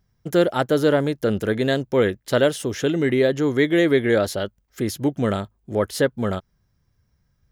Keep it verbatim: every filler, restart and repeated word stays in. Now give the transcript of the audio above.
तर आतां जर आमी तंत्रगिन्यान पळयत जाल्यार सोशल मिडिया ज्यो वेगळ्यो वेगळ्यो आसात, फेसबूक म्हणा, वॉट्सऍप म्हणा